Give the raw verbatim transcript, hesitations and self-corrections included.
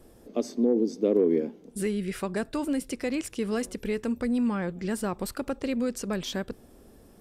Основы здоровья. Заявив о готовности, карельские власти при этом понимают, для запуска потребуется большая поддержка.